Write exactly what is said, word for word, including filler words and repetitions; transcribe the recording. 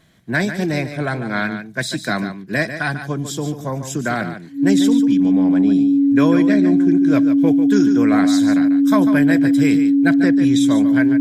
ในแขนงพลังงานกสิกรรมและการขนส่งของสุดานในซุ้มปีมมมานี้โดยได้ลงทุนเกือบหกล้านดอลลาร์สหรัฐเข้าไปในประเทศนับแต่ปีสองพัน